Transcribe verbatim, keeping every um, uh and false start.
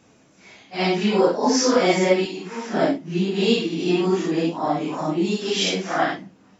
And we would also examine improvement we may be able to make on the communication front.